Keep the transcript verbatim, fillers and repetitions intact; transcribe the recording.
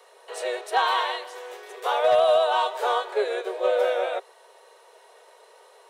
Two times, tomorrow I'll conquer the world.